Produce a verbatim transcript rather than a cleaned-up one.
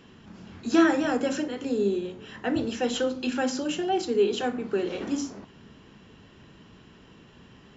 yeah yeah definitely I mean if I show if I socialise with the H R people at least